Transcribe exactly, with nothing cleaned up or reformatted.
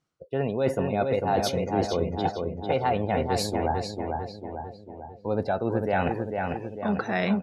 就是你为什么要被他的情绪所影响？被他影响你就输了，输了，输了，输了。我的角度是这样的，是这样的，是这样的。OK，